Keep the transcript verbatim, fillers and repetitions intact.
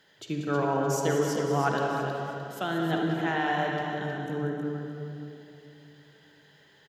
two girls. There was a lot of fun that we had. Um, there were